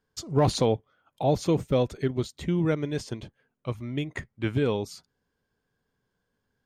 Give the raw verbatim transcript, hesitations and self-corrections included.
Russell also felt it was too reminiscent of Mink DeVille's.